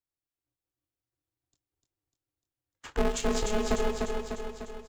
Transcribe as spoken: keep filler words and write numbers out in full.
Включить